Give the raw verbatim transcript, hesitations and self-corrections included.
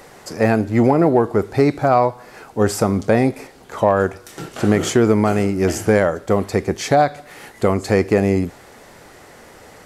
And you want to work with PayPal or some bank card to make sure the money is there. Don't take a check, don't take any